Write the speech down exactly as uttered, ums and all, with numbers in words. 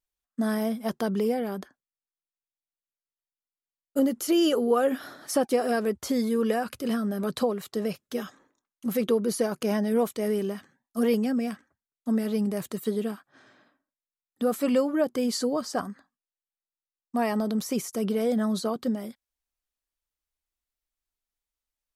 Nej, etablerad. Under tre år satt jag över tio lök till henne var tolfte vecka och fick då besöka henne hur ofta jag ville och ringa med om jag ringde efter fyra. Du har förlorat dig i såsen, var en av de sista grejerna hon sa till mig.